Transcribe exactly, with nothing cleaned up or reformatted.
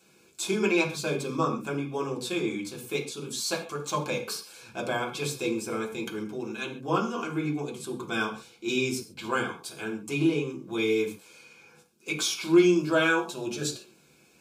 too many episodes a month, only one or two, to fit sort of separate topics about just things that I think are important. And one that I really wanted to talk about is drought and dealing with extreme drought or just